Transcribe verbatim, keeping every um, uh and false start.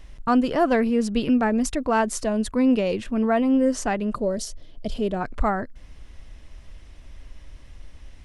On the other, he was beaten by Mister Gladstone's Greengage when running the deciding course at Haydock Park.